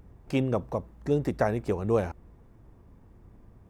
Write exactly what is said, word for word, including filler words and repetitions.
กินกับกับเรื่องจิตใจนี่เกี่ยวกันด้วย